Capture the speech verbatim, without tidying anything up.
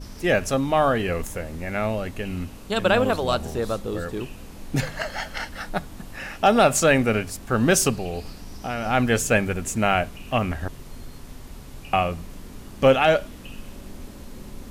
Yeah, it's a Mario thing, you know, like in... Yeah, in but I would have a lot to say about those where... two. I'm not saying that it's permissible. I, I'm just saying that it's not unheard. Uh, but I...